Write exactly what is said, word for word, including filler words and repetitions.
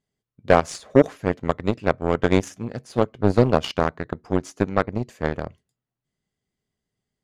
Das Hochfeld-Magnetlabor Dresden erzeugt besonders starke gepulste Magnetfelder.